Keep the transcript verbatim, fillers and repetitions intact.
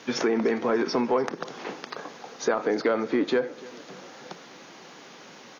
Just Liam being played at some point. See how things go in the future.